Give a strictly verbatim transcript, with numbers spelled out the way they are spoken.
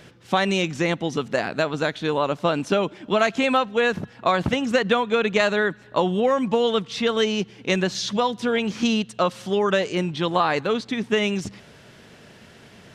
finding examples of that. That was actually a lot of fun. So what I came up with are things that don't go together: a warm bowl of chili in the sweltering heat of Florida in July. Those two things